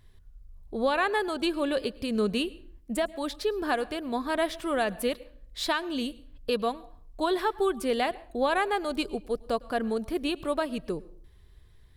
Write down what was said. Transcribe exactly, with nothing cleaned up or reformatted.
ওয়ারানা নদী হল একটি নদী যা পশ্চিম ভারতের মহারাষ্ট্র রাজ্যের সাংলি এবং কোলহাপুর জেলার ওয়ারানা নদী উপত্যকার মধ্য দিয়ে প্রবাহিত।